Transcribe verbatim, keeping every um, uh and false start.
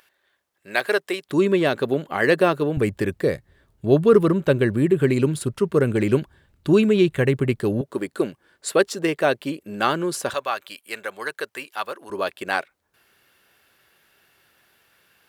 நகரத்தை தூய்மையாகவும், அழகாகவும் வைத்திருக்க ஒவ்வொருவரும் தங்கள் வீடுகளிலும், சுற்றுப்புறங்களிலும் தூய்மையை கடைபிடிக்க ஊக்குவிக்கும் ஸ்வச் தேகா கி நானு ஸஹபாகி என்ற முழக்கத்தை அவர் உருவாக்கினார்.